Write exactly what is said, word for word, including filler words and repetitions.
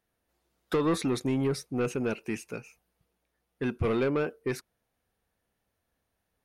Todos los niños nacen artistas, el problema es